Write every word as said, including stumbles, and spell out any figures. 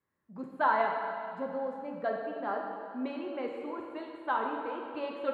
ਗੁੱਸਾ ਆਇਆ ਜਦੋਂ ਉਸਨੇ ਗ਼ਲਤੀ ਨਾਲ ਮੇਰੀ ਮੈਸੂਰ ਸਿਲਕ ਸਾੜ੍ਹੀ 'ਤੇ ਕੇਕ ਸੁੱਟ